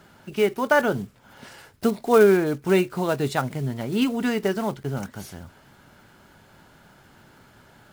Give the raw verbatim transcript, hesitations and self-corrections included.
이게 또 다른 등골 브레이커가 되지 않겠느냐. 이 우려에 대해서는 어떻게 생각하세요?